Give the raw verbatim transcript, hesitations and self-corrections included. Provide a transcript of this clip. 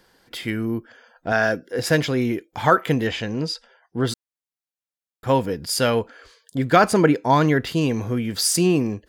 to uh, essentially heart conditions resulting from COVID. So you've got somebody on your team who you've seen